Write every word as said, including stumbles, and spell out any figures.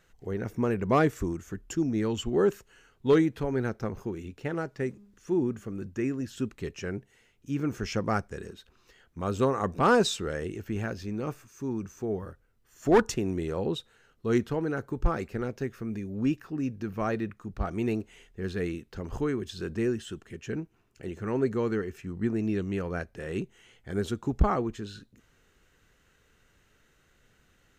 or enough money to buy food for two meals worth, lo yitol min hatamchui. He cannot take food from the daily soup kitchen, even for Shabbat, that is. Mazon arba esrei, if he has enough food for fourteen meals, lo yitol min hakupa. He cannot take from the weekly divided kupa, meaning there's a tamchui, which is a daily soup kitchen, and you can only go there if you really need a meal that day, and there's a kupa, which is